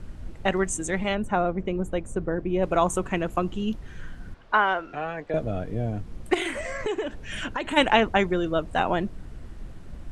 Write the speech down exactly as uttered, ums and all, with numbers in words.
Edward Scissorhands, how everything was like suburbia, but also kind of funky. Um, I get that, yeah. I kind I I really loved that one.